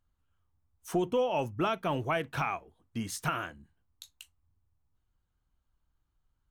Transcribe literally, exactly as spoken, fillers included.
Photo of black and white cow dey stand.